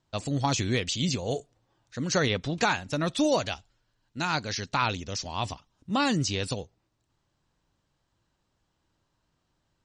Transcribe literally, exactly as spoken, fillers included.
啊，风花雪月啤酒，什么事儿也不干，在那儿坐着，那个是大理的耍法，慢节奏。